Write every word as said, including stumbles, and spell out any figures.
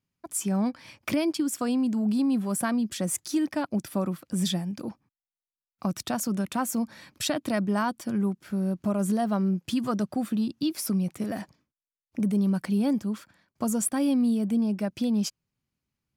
kręcił swoimi długimi włosami przez kilka utworów z rzędu. Od czasu do czasu przetrę blat lub porozlewam piwo do kufli i w sumie tyle. Gdy nie ma klientów, pozostaje mi jedynie gapienie się